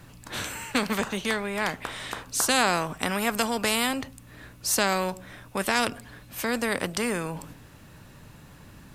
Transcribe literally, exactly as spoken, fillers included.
But here we are. So, and we have the whole band. So, without further ado,